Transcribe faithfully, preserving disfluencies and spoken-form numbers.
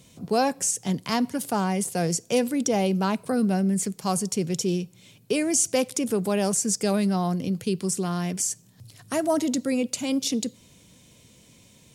works and amplifies those everyday micro moments of positivity, irrespective of what else is going on in people's lives. I wanted to bring attention to